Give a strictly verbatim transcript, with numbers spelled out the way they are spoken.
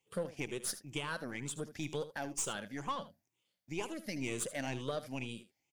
prohibits gatherings with people outside of your home. The other thing is, and I loved when he